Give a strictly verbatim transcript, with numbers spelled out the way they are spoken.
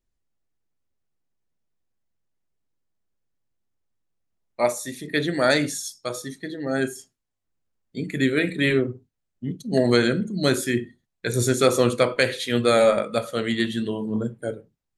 Pacífica demais. Pacífica demais. Incrível, incrível. Muito bom, velho. É muito bom esse, essa sensação de estar pertinho da, da família de novo, né, cara?